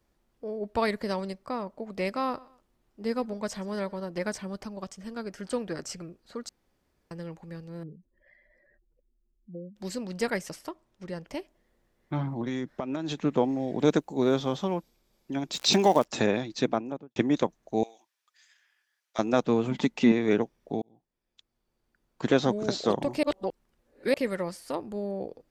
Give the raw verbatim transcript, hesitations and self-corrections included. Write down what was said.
어, 오빠가 이렇게 나오니까 꼭 내가, 내가 뭔가 잘못 알거나 내가 잘못한 것 같은 생각이 들 정도야. 지금 솔직히 반응을 보면은. 뭐, 무슨 문제가 있었어? 우리한테? 아, 우리 만난 지도 너무 오래됐고 그래서 서로 그냥 지친 것 같아. 이제 만나도 재미도 없고, 만나도 솔직히 외롭고, 그래서 뭐, 그랬어. 어떻게, 너, 왜 이렇게 외로웠어? 뭐,